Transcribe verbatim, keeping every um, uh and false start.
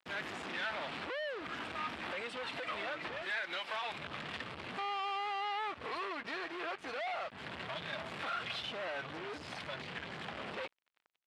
Back to Seattle. Woo! Thank you so much for picking me up, dude. Yeah, no problem. Uh, ooh, dude, you hooked it up. Oh, yeah. Fuck yeah, dude.